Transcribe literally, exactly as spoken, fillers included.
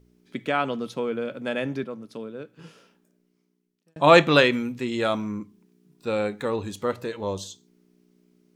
began on the toilet and then ended on the toilet. Yeah. I blame the um the girl whose birthday it was.